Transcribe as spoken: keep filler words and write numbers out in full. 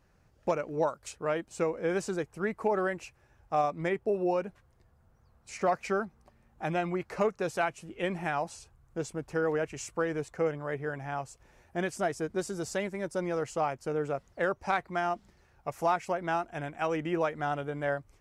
but it works, right? So this is a three quarter inch uh, maple wood structure. And then we coat this actually in-house, this material. We actually spray this coating right here in-house. And it's nice. This is the same thing that's on the other side. So there's a air pack mount, a flashlight mount, and an L E D light mounted in there.